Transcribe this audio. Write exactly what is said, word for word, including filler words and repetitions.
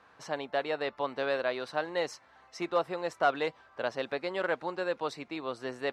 sanitaria de Pontevedra y Osalnés. Situación estable tras el pequeño repunte de positivos desde